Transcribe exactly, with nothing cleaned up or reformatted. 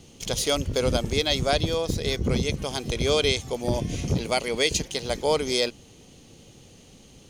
Pero también hay varios eh, proyectos anteriores como el barrio Becher, que es la Corby, el